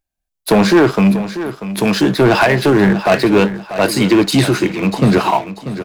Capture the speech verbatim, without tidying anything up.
总是很总是很总是就是还是就是把这个把自己这个激素水平控制好，控制。